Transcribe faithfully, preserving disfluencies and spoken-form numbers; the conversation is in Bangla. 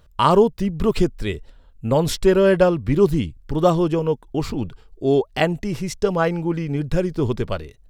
আরও তীব্র ক্ষেত্রে, ননস্টেরয়ডাল বিরোধী প্রদাহজনক ওষুধ ও অ্যান্টিহিস্টামাইনগুলি নির্ধারিত হতে পারে।